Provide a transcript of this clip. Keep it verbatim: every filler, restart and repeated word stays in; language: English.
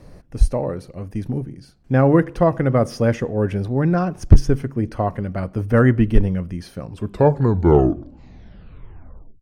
the stars of these movies. Now, we're talking about slasher origins. We're not specifically talking about the very beginning of these films. We're talking about